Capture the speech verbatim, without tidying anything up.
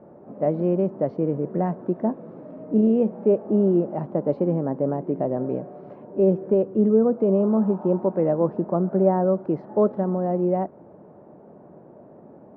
talleres, talleres de plástica y, este, y hasta talleres de matemática también. Este, y luego tenemos el tiempo pedagógico ampliado, que es otra modalidad